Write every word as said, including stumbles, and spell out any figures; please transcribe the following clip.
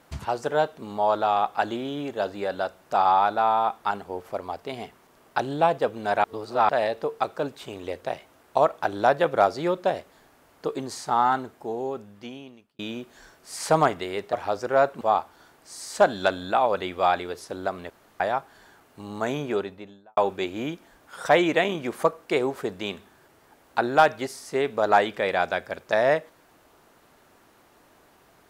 हज़रत मौला अली रज़ी अल्लाह ताला अन्हो फरमाते हैं, अल्लाह जब नाराज़ होता है तो अक्ल छीन लेता है, और अल्लाह जब राज़ी होता है तो इंसान को दीन की समझ देता है। हज़रत सल्लल्लाहु अलैहि वसल्लम ने आया, मैं युरिदिल्लाहु बिही खैरन युफ़क्किहु फ़िद्दीन, अल्लाह जिससे भलाई का इरादा करता है